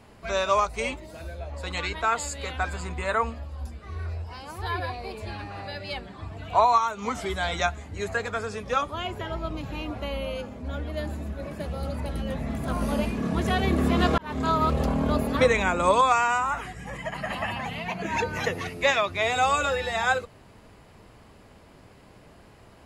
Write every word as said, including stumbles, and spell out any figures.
De dos aquí, señoritas, ¿qué tal se sintieron? Muy bien. Oh, ah, muy fina ella. ¿Y usted qué tal se sintió? Ay, saludos mi gente. No olviden suscribirse a todos los canales de sus amores. Muchas bendiciones para todos los... Miren, aloha. ¿Qué lo que, Lolo? Dile algo.